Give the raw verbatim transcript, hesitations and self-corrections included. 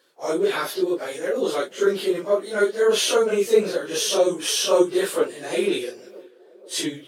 I would have to obey their laws, like drinking in public. You know, there are so many things that are just so, so different and alien to